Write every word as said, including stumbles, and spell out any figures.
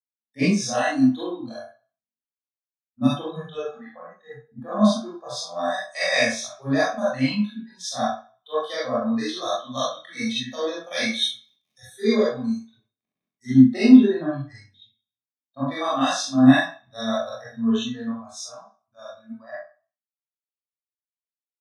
Tem design em todo lugar. Na tua corretora também pode ter. Então a nossa preocupação é, é essa, olhar para dentro e pensar, estou aqui agora, mudei de lado, do lado do cliente, ele está olhando para isso. É feio ou é bonito? Ele entende ou ele não entende? Então tem uma máxima, né, da, da tecnologia e da inovação, da, do web,